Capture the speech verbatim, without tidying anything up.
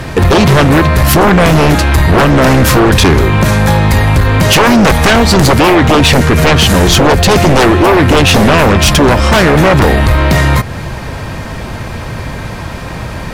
eight hundred, four nine eight, one nine four two. Join the thousands of irrigation professionals who have taken their irrigation knowledge to a higher level.